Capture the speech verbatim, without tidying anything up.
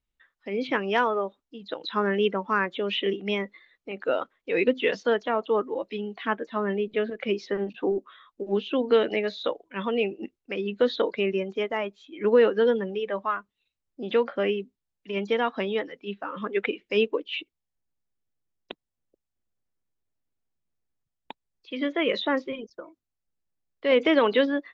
很想要的一种超能力的话，就是里面那个有一个角色叫做罗宾，他的超能力就是可以伸出无数个那个手，然后你每一个手可以连接在一起。如果有这个能力的话，你就可以连接到很远的地方，然后你就可以飞过去。其实这也算是一种，对，这种就是